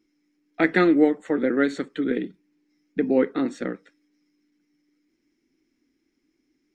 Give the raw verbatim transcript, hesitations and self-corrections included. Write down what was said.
"I can't work for the rest of today," the boy answered.